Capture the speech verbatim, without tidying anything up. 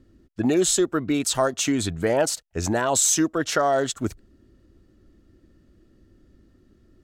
The new SuperBeets Heart Chews Advanced is now supercharged with